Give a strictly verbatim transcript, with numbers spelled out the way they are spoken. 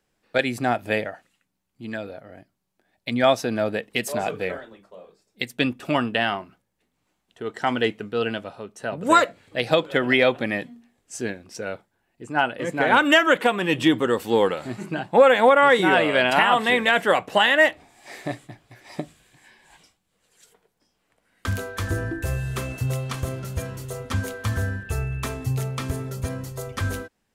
But he's not there. You know that, right? And you also know that it's, it's not there. Currently closed. It's been torn down to accommodate the building of a hotel. But what? They, they hope to reopen it soon. So it's not. It's okay. not. I'm never coming to Jupiter, Florida. It's not, what? What are you? Not even a town option. Named after a planet?